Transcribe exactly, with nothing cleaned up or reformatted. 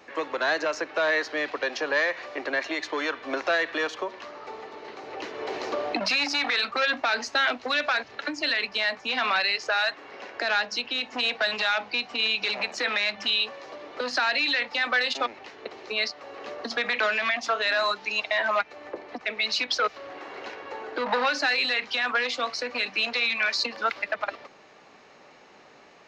Network बनाया जा सकता है, इसमें पोटेंशियल है, इंटरनेशनली एक्सपोजर मिलता है प्लेयर्स को? जी जी बिल्कुल, पाकिस्तान पूरे पाकिस्तान से लड़कियां थी हमारे साथ, कराची की थी, पंजाब की थी, गिलगित से मैं थी, तो सारी लड़कियां बड़े शौक करती हैं, उस पर भी टूर्नामेंट्स वगैरह होती हैं, हमारे चैम्पियनशिप्स होती हैं, तो बहुत सारी लड़कियां बड़े शौक से खेलती हैं इंटर यूनिवर्सिटीज वगैरह।